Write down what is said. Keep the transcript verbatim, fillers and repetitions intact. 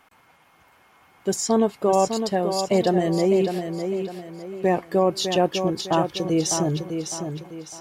The Son of God Son tells of Adam and Eve about God's judgment after their sin.